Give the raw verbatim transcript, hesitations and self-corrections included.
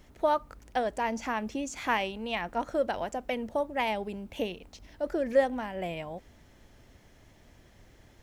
พวกเออจานชามที่ใช้เนี่ยก็คือแบบว่าจะเป็นพวกแรร์วินเทจก็คือเลือกมาแล้ว